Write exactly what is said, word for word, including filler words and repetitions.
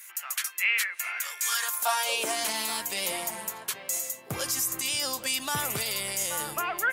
But what if I ain't have it? Would you still be my rib?